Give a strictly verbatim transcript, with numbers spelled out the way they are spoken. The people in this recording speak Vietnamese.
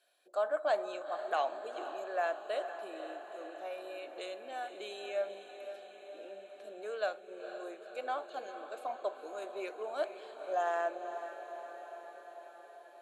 Có rất là nhiều hoạt động, ví dụ như là Tết thì thường hay đến, a, đi, ưm, ừm, hình như là người cái nó thành một cái phong tục của người Việt luôn á, là